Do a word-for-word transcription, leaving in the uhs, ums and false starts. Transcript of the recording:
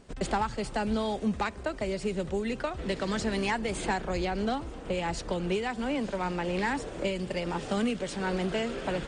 Estaba gestando un pacto que ayer se hizo público de cómo se venía desarrollando eh, a escondidas, ¿no? Y entre bambalinas, entre Amazon y personalmente.